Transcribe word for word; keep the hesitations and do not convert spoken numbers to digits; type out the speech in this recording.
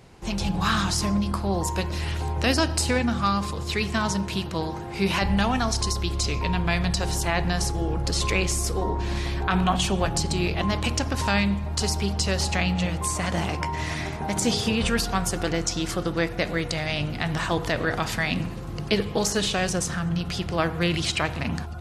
Thinking, wow, so many calls, but those are two and a half or three thousand people who had no one else to speak to in a moment of sadness or distress or I'm not sure what to do, and they picked up a phone to speak to a stranger at S A D A G. It's a huge responsibility for the work that we're doing and the help that we're offering. It also shows us how many people are really struggling.